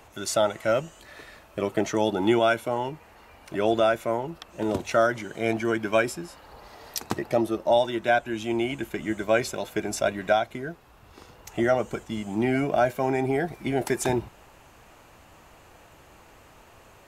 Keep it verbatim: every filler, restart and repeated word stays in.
for the Sonic Hub. It'll control the new iPhone, the old iPhone, and it'll charge your Android devices. It comes with all the adapters you need to fit your device. That'll fit inside your dock here. Here I'm going to put the new iPhone in here. It even fits in